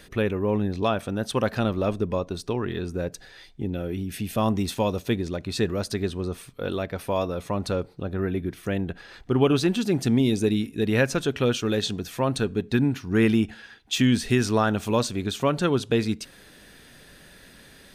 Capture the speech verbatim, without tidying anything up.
played a role in his life. And that's what I kind of loved about the story, is that, you know, he, he found these father figures. Like you said, Rusticus was a, like a father, Fronto, like a really good friend. But what was interesting to me is that he that he had such a close relation with Fronto, but didn't really choose his line of philosophy, because Fronto was basically